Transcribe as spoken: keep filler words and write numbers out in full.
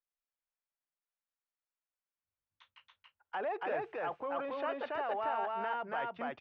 A Legas akwai wurin shakatawa na bakin